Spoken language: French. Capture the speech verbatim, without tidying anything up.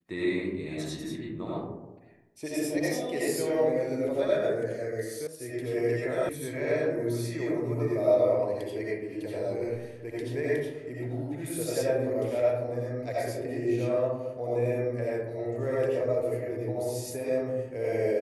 T, et ainsi de suite, non? C'est c'est une excellente question. Mais le problème avec, avec ça, c'est qu'il y a quand même culturel aussi au niveau des valeurs entre le Québec et le Canada. Le Québec est beaucoup plus social-démocrate. On aime accepter les gens, on aime être, on veut être capable d'offrir des bons systèmes. Euh,